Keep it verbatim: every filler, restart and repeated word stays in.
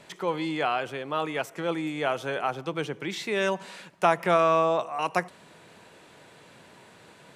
a že je malý a skvelý a že, a že dobre, že prišiel, tak, a tak